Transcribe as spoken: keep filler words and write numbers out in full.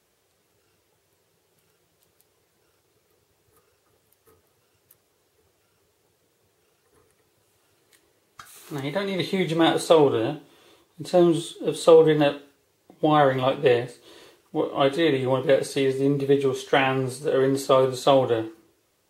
Now you don't need a huge amount of solder. In terms of soldering up wiring like this, what ideally you want to be able to see is the individual strands that are inside the solder.